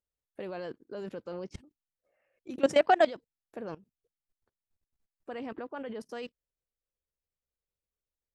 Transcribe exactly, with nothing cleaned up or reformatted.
pero igual lo, lo disfruto mucho. Inclusive cuando yo, perdón, por ejemplo, cuando yo estoy